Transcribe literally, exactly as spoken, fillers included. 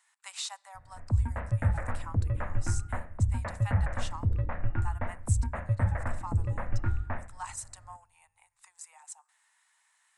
They shed their blood lyrically over the counting house, and they defended the shop, that immense diminutive of the fatherland, with Lacedaemonian enthusiasm.